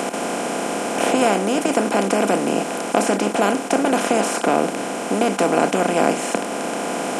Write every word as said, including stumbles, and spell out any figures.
Rhieni fydd yn penderfynu os ydy plant ym mynychu ysgol, nid y wladwriaeth.